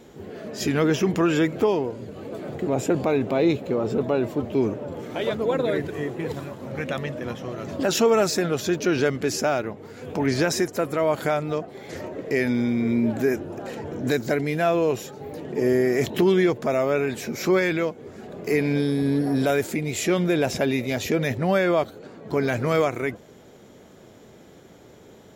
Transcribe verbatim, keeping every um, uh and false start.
sino que es un proyecto que va a ser para el país, que va a ser para el futuro. ¿Hay acuerdo? ¿Cuándo eh, piensan concretamente las obras? Las obras en los hechos ya empezaron, porque ya se está trabajando en de, determinados eh, estudios para ver el subsuelo, en la definición de las alineaciones nuevas, con las nuevas rectas.